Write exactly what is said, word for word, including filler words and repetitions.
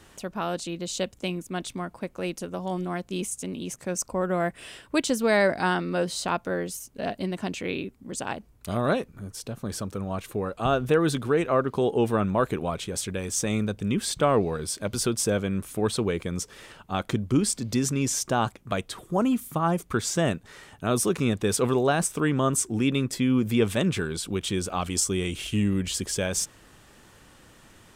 Anthropology to ship things much more quickly to the whole Northeast and East Coast corridor, which is where um, most shoppers uh, in the country reside. All right. That's definitely something to watch for. Uh, there was a great article over on Market Watch yesterday saying that the new Star Wars, Episode seven, Force Awakens, uh, could boost Disney's stock by twenty-five percent. And I was looking at this over the last three months leading to The Avengers, which is obviously a huge success.